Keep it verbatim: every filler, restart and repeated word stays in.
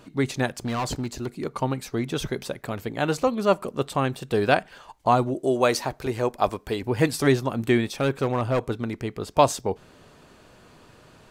reaching out to me, asking me to look at your comics, read your scripts, that kind of thing. And as long as I've got the time to do that, I will always happily help other people. Hence the reason that I'm doing this channel, because I want to help as many people as possible.